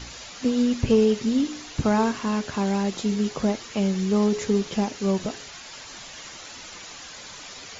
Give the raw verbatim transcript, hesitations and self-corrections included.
Lee Peggy, Prabhakara, Jimmy Quek, and Loh Choo Kiat Robert.